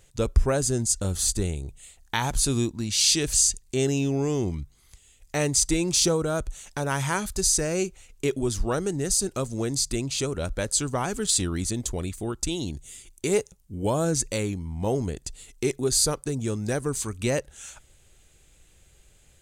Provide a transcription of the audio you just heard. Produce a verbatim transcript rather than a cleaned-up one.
The presence of Sting absolutely shifts any room. And Sting showed up, and I have to say, it was reminiscent of when Sting showed up at Survivor Series in twenty fourteen. It was a moment. It was something you'll never forget.